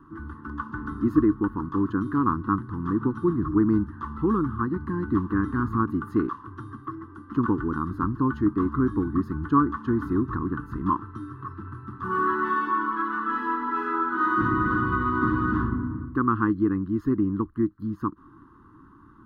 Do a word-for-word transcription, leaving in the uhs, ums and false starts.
以色列國防部長加蘭特同美國官員會面，討論下一階段嘅加沙戰事。中國湖南省多處地區暴雨成災，最少九人死亡。今日係二零二四年六月二十。